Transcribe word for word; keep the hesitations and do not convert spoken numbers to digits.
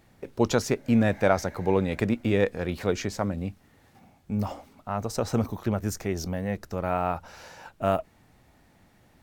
počasie iné teraz, ako bolo niekedy? Je rýchlejšie sa mení? No, a to sa dostávame ku klimatickej zmene, ktorá uh,